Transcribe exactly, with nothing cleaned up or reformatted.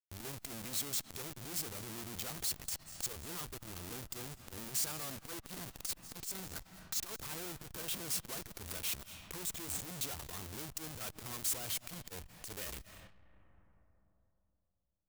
LinkedIn users don't visit other leading job sites. So if you're not looking on LinkedIn, you'll miss out on great candidates. Start hiring professionals like a professional. Post your free job on linkedin dot com slash people today.